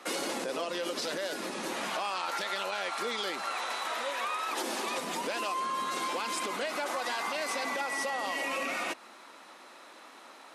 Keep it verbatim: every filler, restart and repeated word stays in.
Tenorio looks ahead. Ah, taken away cleanly. Lennox wants to make up for that miss and does so.